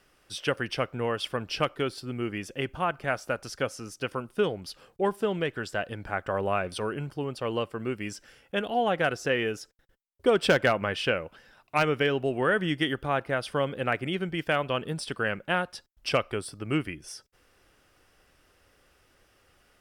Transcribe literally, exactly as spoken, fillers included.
This is Jeffrey Chuck Norris from Chuck Goes to the Movies, a podcast that discusses different films or filmmakers that impact our lives or influence our love for movies, and all I gotta say is, go check out my show. I'm available wherever you get your podcast from, and I can even be found on Instagram at Chuck Goes to the Movies.